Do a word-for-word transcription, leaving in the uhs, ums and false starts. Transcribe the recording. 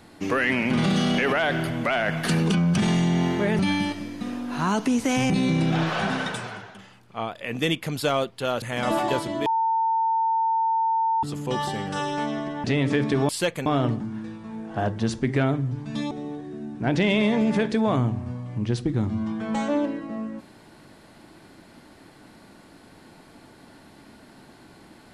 Bring Iraq back. I'll be there. Uh, and then he comes out uh, half. He does a bit as a folk singer. nineteen fifty-one. Second had just begun. nineteen fifty-one just begun.